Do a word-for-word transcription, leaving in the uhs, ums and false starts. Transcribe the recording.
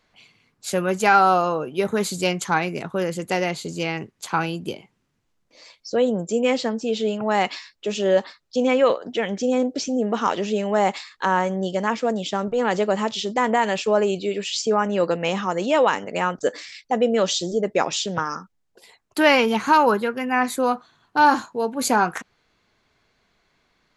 什么叫约会时间长一点，或者是待在时间长一点。所以你今天生气是因为就是今天又就是你今天不心情不好，就是因为啊、呃、你跟他说你生病了，结果他只是淡淡的说了一句就是希望你有个美好的夜晚这个样子，但并没有实际的表示吗？对，然后我就跟他说啊，我不想看。